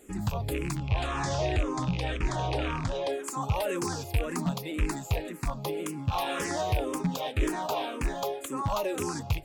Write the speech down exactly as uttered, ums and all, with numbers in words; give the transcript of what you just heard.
fucking so all they want is calling my name and searching for me. So all they want is